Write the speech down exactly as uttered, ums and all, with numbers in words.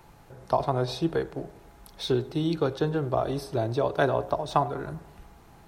岛上的西北部，是第一个真正把伊斯兰教带到岛上的人。